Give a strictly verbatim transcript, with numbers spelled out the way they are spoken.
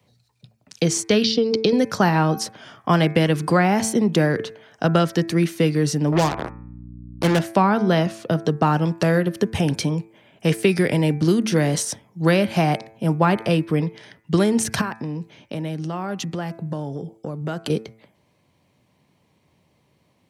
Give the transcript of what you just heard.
is stationed in the clouds on a bed of grass and dirt above the three figures in the water. In the far left of the bottom third of the painting, a figure in a blue dress, red hat, and white apron blends cotton in a large black bowl or bucket.